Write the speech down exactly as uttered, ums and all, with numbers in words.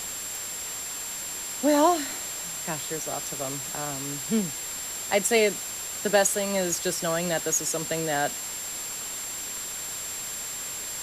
Well, gosh, there's lots of them. Um, I'd say the best thing is just knowing that this is something that